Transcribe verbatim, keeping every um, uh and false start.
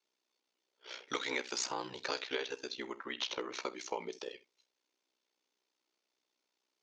Looking at the sun, he calculated that he would reach Tarifa before midday.